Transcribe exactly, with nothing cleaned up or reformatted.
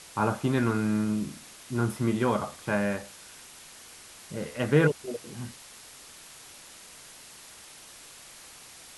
alla fine non, non si migliora. Cioè, è, è vero che